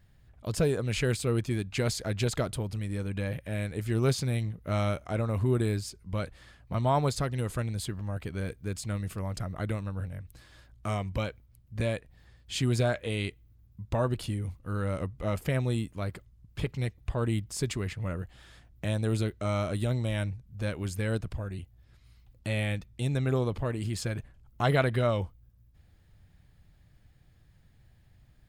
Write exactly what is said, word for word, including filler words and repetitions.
I'll tell you, I'm going to share a story with you that just I just got told to me the other day. And if you're listening, uh, I don't know who it is, but my mom was talking to a friend in the supermarket that that's known me for a long time. I don't remember her name. Um, but that she was at a barbecue or a, a family like picnic party situation, whatever. And there was a, uh, a young man that was there at the party. And in the middle of the party, he said, "I got to go."